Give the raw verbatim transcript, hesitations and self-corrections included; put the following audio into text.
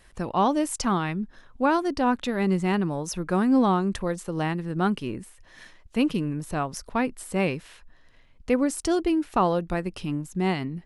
Though all this time, while the doctor and his animals were going along towards the land of the monkeys, thinking themselves quite safe, they were still being followed by the king's men.